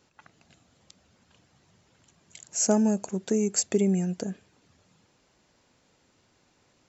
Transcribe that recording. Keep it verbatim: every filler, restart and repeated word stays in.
самые крутые эксперименты